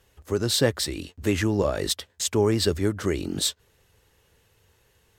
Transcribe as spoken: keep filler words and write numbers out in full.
for the sexy, visualized stories of your dreams.